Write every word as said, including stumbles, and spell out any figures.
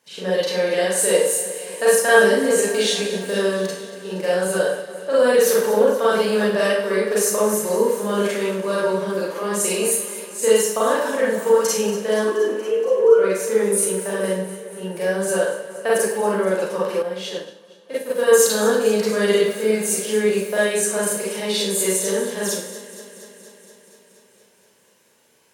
Humanitarian access, as famine is officially confirmed in Gaza. The latest report by the U N-backed group responsible for monitoring global hunger crises says five hundred fourteen thousand people are experiencing famine in Gaza. That's a quarter of the population. It's the first time the Integrated Food Security Phase Classification System has